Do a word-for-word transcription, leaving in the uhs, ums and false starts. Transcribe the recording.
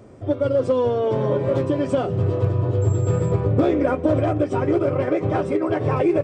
Cardoso, derecha. En gran poder grande salió de Rebeca sin una caída.